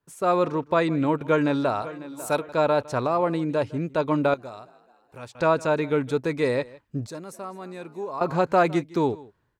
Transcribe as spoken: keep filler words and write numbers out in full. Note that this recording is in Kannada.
ಸಾವಿರ್ ರೂಪಾಯಿನ್ ನೋಟ್ಗಳ್ನೆಲ್ಲ ಸರ್ಕಾರ ಚಲಾವಣೆಯಿಂದ ಹಿಂತಗೊಂಡಾಗ ಭ್ರಷ್ಟಾಚಾರಿಗಳ್ ಜೊತೆಗೆ ಜನಸಾಮಾನ್ಯರ್ಗೂ ಆಘಾತ ಆಗಿತ್ತು.